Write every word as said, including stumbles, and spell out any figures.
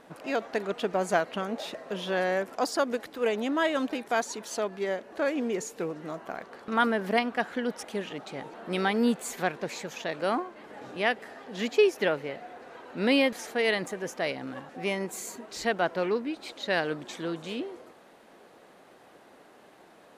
I od tego trzeba zacząć, że osoby, które nie mają tej pasji w sobie, to im jest trudno, tak. Mamy w rękach ludzkie życie. Nie ma nic wartościowszego jak życie i zdrowie. My je w swoje ręce dostajemy, więc trzeba to lubić, trzeba lubić ludzi.